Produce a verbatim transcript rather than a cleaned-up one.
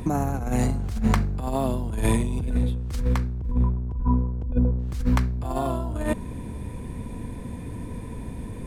Mine, always, always.